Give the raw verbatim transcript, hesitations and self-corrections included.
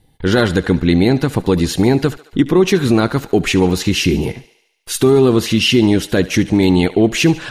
Жажда комплиментов, аплодисментов и прочих знаков общего восхищения. Стоило восхищению стать чуть менее общим,